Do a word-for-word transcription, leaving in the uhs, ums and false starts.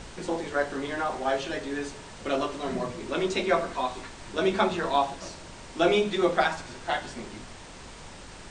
consulting's right for me or not. Why should I do this? But I'd love to learn more from you. Let me take you out for coffee. Let me come to your office. Let me do a practice, practice with you.